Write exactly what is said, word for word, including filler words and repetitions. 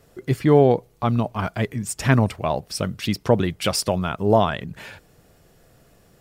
if you're, I'm not, I, it's ten or twelve, so she's probably just on that line.